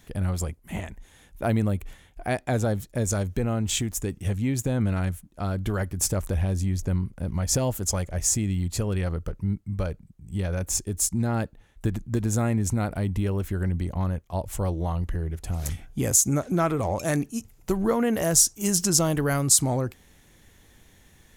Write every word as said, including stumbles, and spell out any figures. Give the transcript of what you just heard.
And I was like, man, I mean, like as I've as I've been on shoots that have used them, and I've uh, directed stuff that has used them myself, it's like I see the utility of it. But but yeah, that's it's not the the design is not ideal if you're going to be on it for a long period of time. Yes, not not at all. And the Ronin S is designed around smaller.